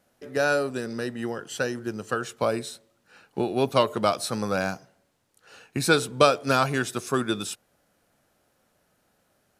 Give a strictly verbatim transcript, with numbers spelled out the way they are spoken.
go, then maybe you weren't saved in the first place. We'll, we'll talk about some of that. He says, but now here's the fruit of the Spirit.